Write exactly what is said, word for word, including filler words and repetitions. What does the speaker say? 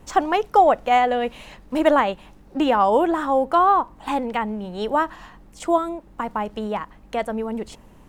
ฉันไม่โกรธแกเลยไม่เป็นไรเดี๋ยวเราก็แพลนกันอย่างนี้ว่าช่วงปลายปลายปีอ่ะแกจะมีวันหยุด